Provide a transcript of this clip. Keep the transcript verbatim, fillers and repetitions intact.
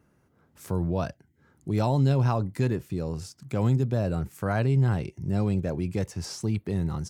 For what? We all know how good it feels going to bed on Friday night knowing that we get to sleep in on